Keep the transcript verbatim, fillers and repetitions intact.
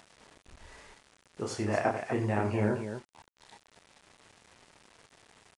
You'll see that F pin down here.